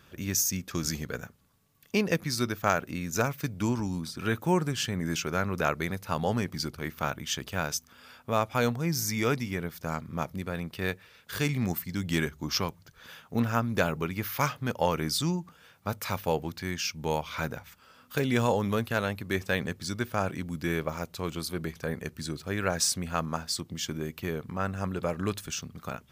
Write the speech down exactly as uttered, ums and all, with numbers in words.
یه سی توضیحی بدم. این اپیزود فرعی ظرف دو روز رکورد شنیده شدن رو در بین تمام اپیزودهای فرعی شکست و پیام‌های زیادی گرفتم مبنی بر این که خیلی مفید و گره‌گشا بود. اون هم درباره فهم آرزو و تفاوتش با هدف. خیلی ها عنوان کردن که بهترین اپیزود فرعی بوده و حتی جزو بهترین اپیزودهای رسمی هم محسوب می شده که من حمله بر لطفشون میکنم.